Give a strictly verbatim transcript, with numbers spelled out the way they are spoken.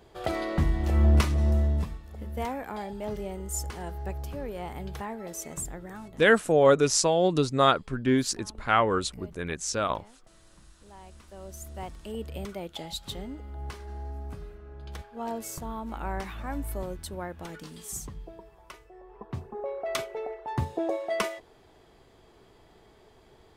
There are millions of bacteria and viruses around us. Therefore, the soul does not produce its powers within itself, like those that aid indigestion, while some are harmful to our bodies.